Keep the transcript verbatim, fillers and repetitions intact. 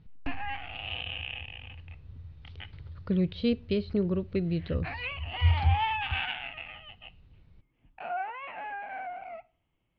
Включи песню группы Beatles.